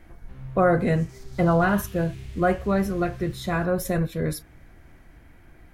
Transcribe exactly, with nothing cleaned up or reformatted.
Oregon and Alaska likewise elected shadow senators.